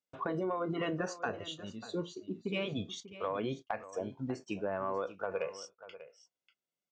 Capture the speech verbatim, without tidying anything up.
Необходимо выделять достаточные ресурсы и периодически проводить оценку достигаемого прогресса.